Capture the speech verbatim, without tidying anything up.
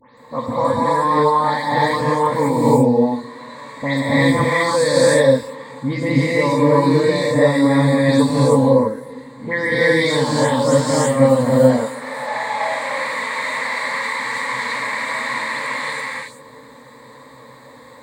upon your life and rule, and you said, ye will lead them in the Lord. Here he is, let's not go for that.